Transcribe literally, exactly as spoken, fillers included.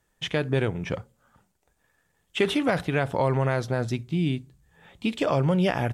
کرد بره اونجا. چرچیل وقتی رفت آلمان از نزدیک دید، دید که آلمان یه